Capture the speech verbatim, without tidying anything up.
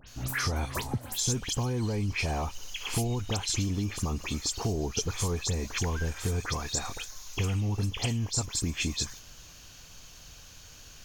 Travel, soaked by a rain shower, four dusky leaf monkeys pause at the forest edge while their fur dries out. There are more than ten subspecies of